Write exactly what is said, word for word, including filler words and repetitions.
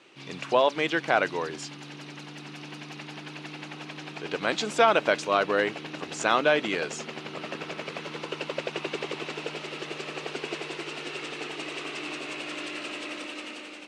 in twelve major categories. The Dimension Sound Effects Library from Sound Ideas.